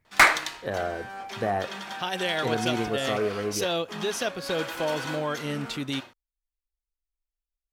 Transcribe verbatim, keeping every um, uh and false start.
uh, that Hi there, in what's a meeting up today? With Saudi Arabia. So this episode falls more into the